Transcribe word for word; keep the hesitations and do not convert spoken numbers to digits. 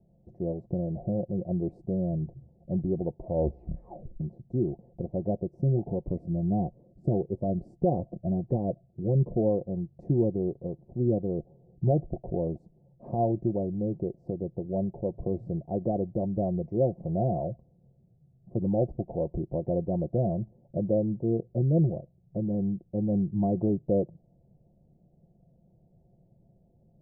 drill is going to inherently understand and be able to pause and to do. But if I've got that single core person, then not. So if I'm stuck and I've got one core and two other or three other multiple cores, how do I make it so that the one core person, I've got to dumb down the drill for now. For the multiple core people, I've got to dumb it down, and then the and then what? And then and then migrate that